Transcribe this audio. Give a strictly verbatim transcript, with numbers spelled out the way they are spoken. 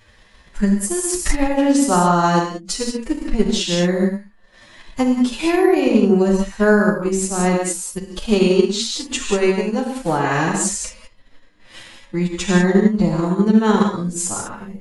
Princess Parizade took the pitcher, and carrying with her, besides the cage, the twig, and the flask, returned down the mountainside.